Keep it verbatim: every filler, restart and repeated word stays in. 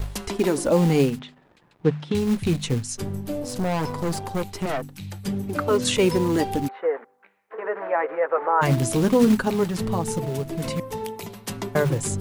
Tito's own age, with keen features, small, close-clipped head, and close-shaven lip and chin, giving the idea of a mind as little encumbered as possible with material. Nervous.